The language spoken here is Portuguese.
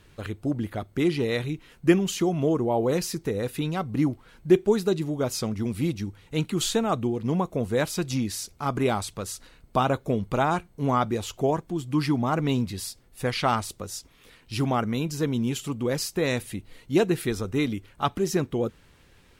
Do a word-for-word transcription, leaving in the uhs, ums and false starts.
da República, a P G R, denunciou Moro ao S T F em abril, depois da divulgação de um vídeo em que o senador, numa conversa, diz, abre aspas, para comprar um habeas corpus do Gilmar Mendes, fecha aspas. Gilmar Mendes é ministro do S T F e a defesa dele apresentou a